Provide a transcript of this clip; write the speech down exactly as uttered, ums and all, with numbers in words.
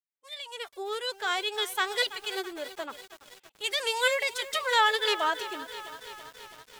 നിങ്ങൾ ഇങ്ങനെ ഓരോ കാര്യങ്ങൾ സങ്കല്പിക്കുന്നത് നിർത്തണം. ഇത് നിങ്ങളുടെ ചുറ്റുമുള്ള ആളുകളെ ബാധിക്കുന്നു.